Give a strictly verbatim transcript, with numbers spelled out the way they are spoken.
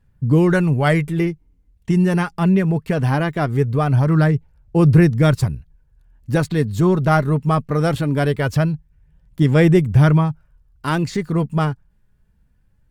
Gordon व्हाइटले तिनजना अन्य मुख्यधाराका विद्वानहरूलाई उद्धृत गर्छन् जसले जोरदार रूपमा प्रदर्शन गरेका छन् कि वैदिक धर्म आंशिक रूपमा